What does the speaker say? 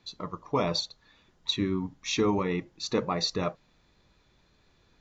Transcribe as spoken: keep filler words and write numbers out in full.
a request to show a step-by-step